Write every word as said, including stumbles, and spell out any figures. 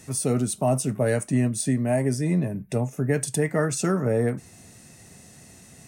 episode is sponsored by F D M C Magazine, and don't forget to take our survey.